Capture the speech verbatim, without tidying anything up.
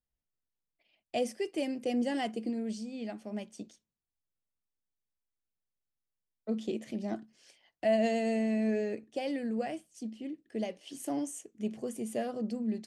Est-ce que t'aimes, t'aimes bien la technologie et l'informatique? Ok, très bien. Euh, quelle loi stipule que la puissance des processeurs double